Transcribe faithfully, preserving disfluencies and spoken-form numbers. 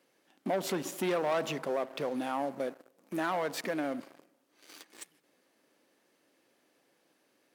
mostly theological up till now, but now it's going to